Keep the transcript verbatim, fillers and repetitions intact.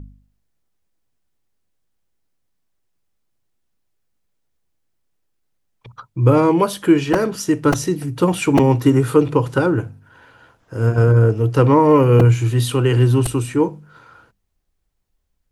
Ben, moi, ce que j'aime, c'est passer du temps sur mon téléphone portable. Euh, notamment, euh, je vais sur les réseaux sociaux.